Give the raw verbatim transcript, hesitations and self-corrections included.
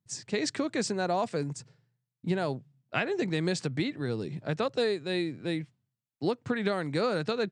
Case Cookus in that offense, you know, I didn't think they missed a beat really. I thought they they they looked pretty darn good. I thought they